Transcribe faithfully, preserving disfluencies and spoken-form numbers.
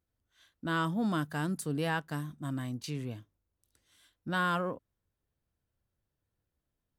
na-ahụ maka ntụliaka na Naịjirịa, na-arụ